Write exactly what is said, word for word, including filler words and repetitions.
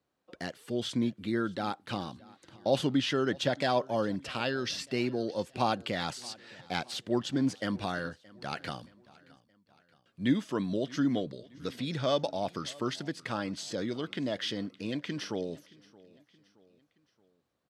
at full sneak gear dot com. Also be sure to check out our entire stable of podcasts at sportsmans empire dot com. New from Moultrie Mobile, the Feed Hub offers first-of-its-kind cellular connection and control